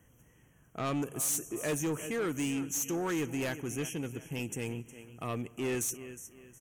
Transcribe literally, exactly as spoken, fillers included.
Um, as you'll hear, the story of the acquisition of the painting um, is